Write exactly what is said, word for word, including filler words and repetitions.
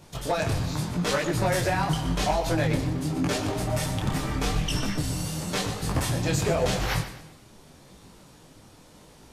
Flex. Spread your flares out. Alternate. And just go.